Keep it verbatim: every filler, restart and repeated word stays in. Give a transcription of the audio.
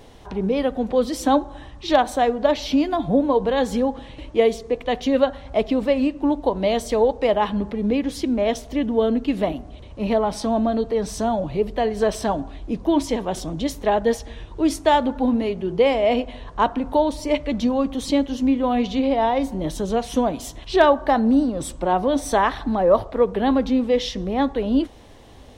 A primeira composição já saiu da China rumo ao Brasil e a expectativa é que o veículo comece a operar no primeiro semestre do ano que vem. Em relação à manutenção, revitalização e conservação de estradas, o Estado, por meio do D E R, aplicou cerca de oitocentos milhões de reais nessas ações. Já o Caminhos para Avançar, maior programa de investimento em